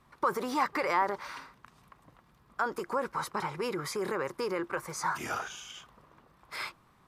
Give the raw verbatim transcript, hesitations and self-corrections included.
Podría crear anticuerpos para el virus y revertir el proceso. Dios.